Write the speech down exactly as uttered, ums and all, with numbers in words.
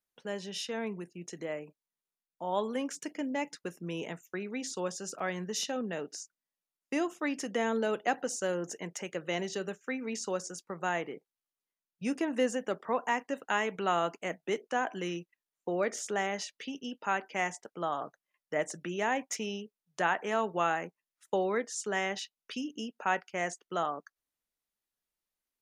Pleasure sharing with you today. All links to connect with me and free resources are in the show notes. Feel free to download episodes and take advantage of the free resources provided. You can visit the Proactive Eye blog at bit.ly forward slash PE podcast blog. That's bit.ly forward slash PE podcast blog.